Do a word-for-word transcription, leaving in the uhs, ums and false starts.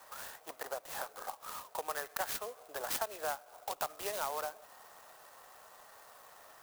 y privatizándolo, como en el caso de la sanidad o también ahora